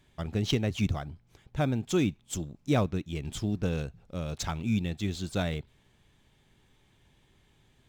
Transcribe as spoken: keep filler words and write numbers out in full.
跟现代剧团，他们最主要的演出的呃场域呢，就是在